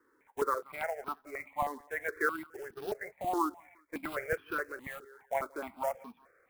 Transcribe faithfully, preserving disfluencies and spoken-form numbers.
with our panel of F D A cloud signatories. So we've been looking forward to doing this segment here. I want to thank Russ and